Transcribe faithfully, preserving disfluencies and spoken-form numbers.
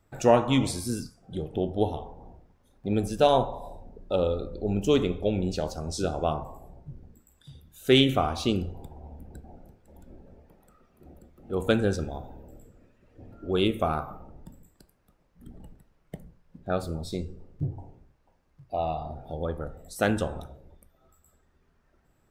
drug use 是有多不好？你们知道，呃，我们做一点公民小常识好不好？非法性有分成什么？违法，还有什么性？啊、uh, ，however 三种啊。